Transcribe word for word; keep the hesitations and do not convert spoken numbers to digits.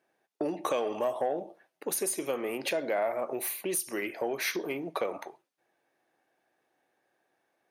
Um cão marrom possessivamente agarra um frisbee roxo em um campo.